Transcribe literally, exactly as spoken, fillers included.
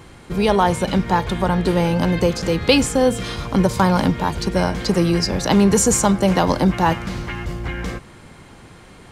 Realize the impact of what I'm doing on a day-to-day basis, on the final impact to the, to the users. I mean, this is something that will impact